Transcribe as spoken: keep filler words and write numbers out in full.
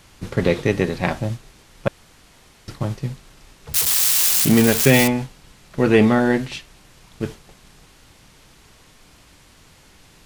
predicted? Did it happen? Like it's going to? You mean the thing where they merge with